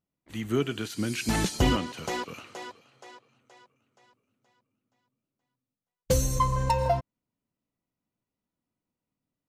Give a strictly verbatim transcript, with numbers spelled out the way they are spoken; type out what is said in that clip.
Die Würde des Menschen ist unantastbar.